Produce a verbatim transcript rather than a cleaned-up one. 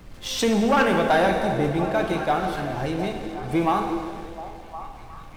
Xinhua ने बताया कि बेबिंका के कारण शंघाई में विमान